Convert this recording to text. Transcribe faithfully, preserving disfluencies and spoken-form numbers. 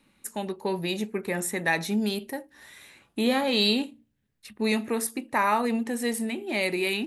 com do Covid, porque a ansiedade imita. E aí, tipo, iam pro hospital e muitas vezes nem era. E aí,